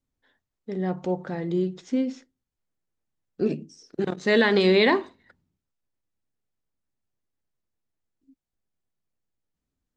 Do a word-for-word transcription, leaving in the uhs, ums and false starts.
El apocalipsis. Uy, no sé, la nevera.